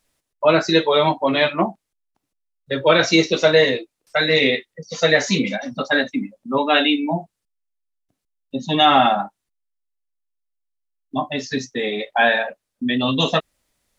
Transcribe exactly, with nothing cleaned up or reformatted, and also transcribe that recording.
Ahora sí le podemos poner, ¿no? Ahora sí esto sale, sale, esto sale así, mira, esto sale así, mira. Logaritmo es una, ¿no? Es este, a, menos dos